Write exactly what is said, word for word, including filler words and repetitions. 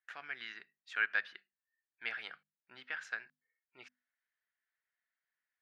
formalisé sur le papier. Mais rien, ni personne,